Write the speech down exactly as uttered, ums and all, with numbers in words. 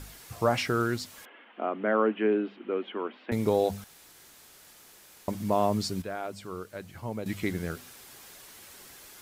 pressures, uh, marriages, those who are single, moms and dads who are ed- home educating their